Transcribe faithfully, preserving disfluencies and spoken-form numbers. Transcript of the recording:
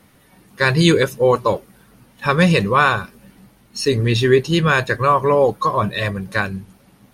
การที่ยู เอฟ โอ ตกทำให้เห็นว่าสิ่งมีชีวิตที่มาจากนอกโลกก็อ่อนแอเหมือนกัน